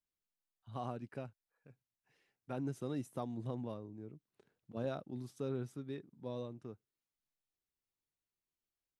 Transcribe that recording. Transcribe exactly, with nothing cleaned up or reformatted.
Harika. Ben de sana İstanbul'dan bağlanıyorum. Baya uluslararası bir bağlantı.